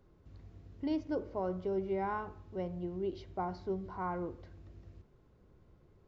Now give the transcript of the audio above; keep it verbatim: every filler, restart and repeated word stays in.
please look for Gregoria when you reach Bah Soon Pah Road